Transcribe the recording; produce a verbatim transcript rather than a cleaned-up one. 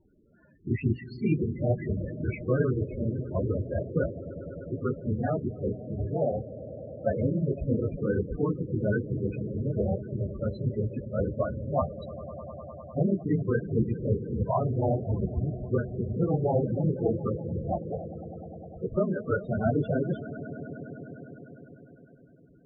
If you succeed in capturing it, your spreader will turn to cover up that brick. The brick can now be placed in the wall. By aiming the tomato spreader towards the desired position in the wall and then pressing against your spreader button once. Only three bricks may be placed in the bottom wall, and the pink brick in the middle wall, and the gold brick in the top wall. The permanent bricks on either side of the screen